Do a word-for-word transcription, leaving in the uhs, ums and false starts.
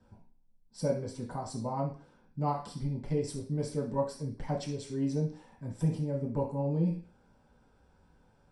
said Mister Casaubon, not keeping pace with Mister Brooks' impetuous reason and thinking of the book only.